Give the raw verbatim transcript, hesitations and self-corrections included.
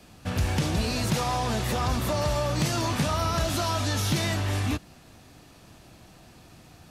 He's gonna come for